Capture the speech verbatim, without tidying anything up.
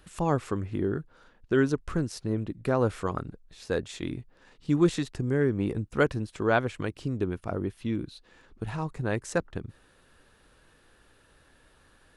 "Far from here there is a prince named Galifron," said she. "He wishes to marry me and threatens to ravish my kingdom if I refuse. But how can I accept him?"